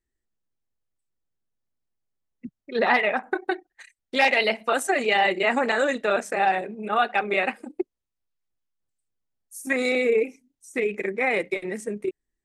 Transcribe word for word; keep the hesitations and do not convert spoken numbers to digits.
Claro, claro, el esposo ya, ya es un adulto, o sea, no va a cambiar. Sí, sí, creo que tiene sentido.